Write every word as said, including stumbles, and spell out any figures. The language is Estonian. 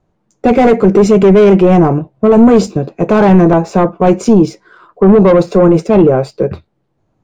Tegelikult isegi veelgi enam. Olen mõistnud, et areneda saab vaid siis, kui mugavustsoonist välja astud.